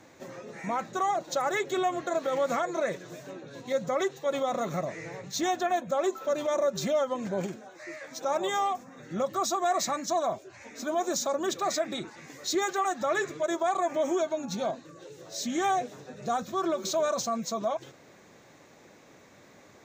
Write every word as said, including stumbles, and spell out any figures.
मात्र चार किलोमीटर व्यवधान रे ये दलित परिवार घर सी जड़े दलित परिवार झील एवं बहु स्थानीय लोकसभा सांसद श्रीमती शर्मिष्ठा शेट्टी सी जड़े दलित परिवार बहु एवं झील सी जाजपुर लोकसभा सांसद